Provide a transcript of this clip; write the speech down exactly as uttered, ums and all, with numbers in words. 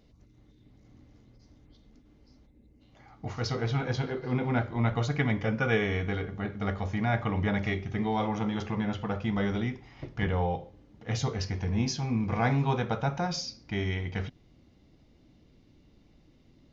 Uf, eso, eso, eso es una, una cosa que me encanta de, de- de la cocina colombiana, que, que tengo algunos amigos colombianos por aquí en Valladolid, pero eso es que tenéis un rango de patatas que, que